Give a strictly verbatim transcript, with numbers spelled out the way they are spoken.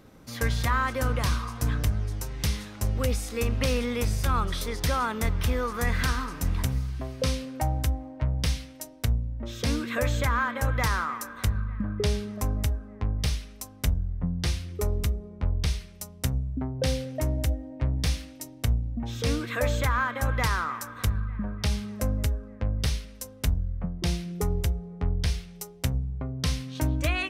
Her shadow down, whistling Billy's song. She's gonna kill the hound. Shoot her shadow down. Shoot her shadow down. She